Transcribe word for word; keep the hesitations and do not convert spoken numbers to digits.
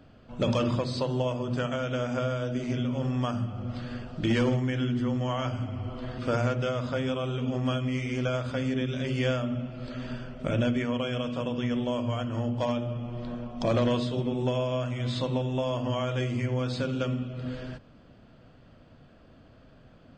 لقد خص الله تعالى هذه الأمة بيوم الجمعة فهدى خير الأمم إلى خير الأيام. فعن أبي هريرة رضي الله عنه قال قال رسول الله صلى الله عليه وسلم: